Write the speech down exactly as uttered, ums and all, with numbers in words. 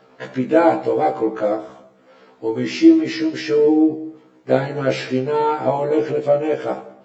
מקפידה התורה כל כך, הוא משיב משום שהוא, דהיינו השכינה ההולך לפניך,